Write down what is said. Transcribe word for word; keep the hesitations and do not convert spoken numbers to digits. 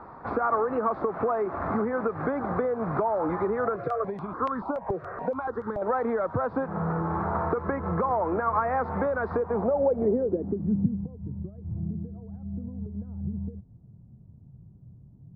shot or any hustle play, you hear the Big Ben gong. You can hear it on television. It's really simple. The Magic Man right here. I press it. The big gong. Now, I asked Ben, I said, there's no way you hear that because you're too focused, right? He said, oh, absolutely not. He said,